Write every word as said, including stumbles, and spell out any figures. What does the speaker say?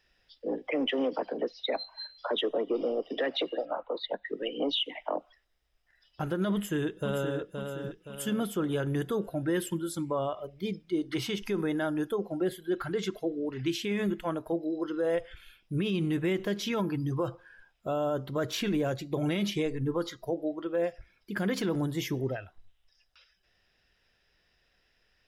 템종이 같은 데서 가지고 이런 것도 다 찍으러 나도서 그게 인식해요. 안다나부츠 어 주마솔이야 뇌도 공배 순두선 바 디디시스케메나 뇌도 공배 순두 간데시 고고리 디시용이 토나 고고르베 미 뇌베타 지용기 뇌바 어 두바 칠이야 직 동네 지역의 뇌바치 고고르베 디 간데치로 문제 쇼고라라